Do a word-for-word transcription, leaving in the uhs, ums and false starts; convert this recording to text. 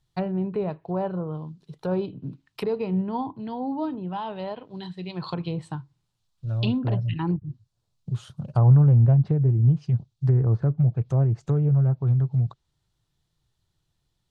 Totalmente de acuerdo. Estoy, creo que no, no hubo ni va a haber una serie mejor que esa. No, claro. Impresionante. Uf, a uno le engancha desde el inicio. De, o sea, como que toda la historia uno le va cogiendo como